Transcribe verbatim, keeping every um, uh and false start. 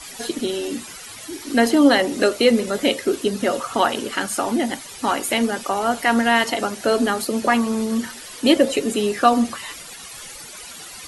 Chị thì nói chung là đầu tiên mình có thể thử tìm hiểu hỏi hàng xóm chẳng hạn, hỏi xem là có camera chạy bằng cơm nào xung quanh biết được chuyện gì không.